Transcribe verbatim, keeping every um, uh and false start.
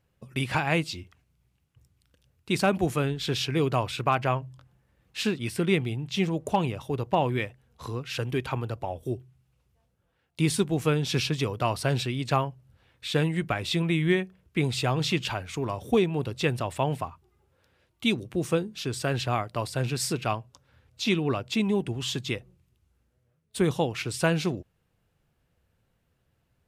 离开埃及。第三部分是十六到十八章，是以色列民进入旷野后的抱怨和神对他们的保护。第四部分是十九到三十一章，神与百姓立约，并详细阐述了会幕的建造方法。第五部分是三十二到三十四章，记录了金牛犊事件。最后是三十五